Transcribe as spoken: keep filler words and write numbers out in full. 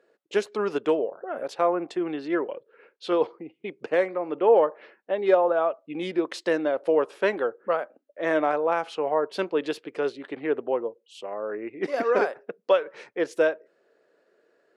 just through the door. Right. That's how in tune his ear was. So he banged on the door and yelled out, "You need to extend that fourth finger." Right. And I laughed so hard simply just because you can hear the boy go, "Sorry." Yeah, right. But it's that